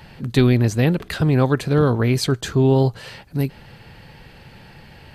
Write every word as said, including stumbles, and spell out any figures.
doing is they end up coming over to their eraser tool and they